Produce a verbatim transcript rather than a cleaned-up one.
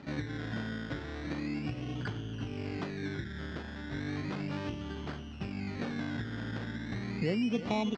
When the panic